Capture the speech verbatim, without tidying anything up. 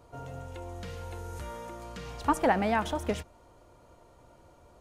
Je pense que la meilleure chose que je